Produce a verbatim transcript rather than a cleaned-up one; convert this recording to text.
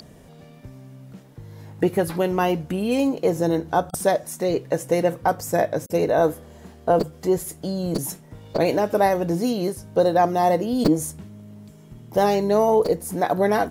Because when my being is in an upset state, a state of upset, a state of, of dis-ease, right? Not that I have a disease, but I'm not at ease, then I know it's not, we're not